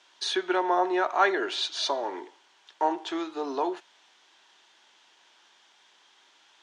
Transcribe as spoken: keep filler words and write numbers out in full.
Subramania Iyer's song, Onto the Low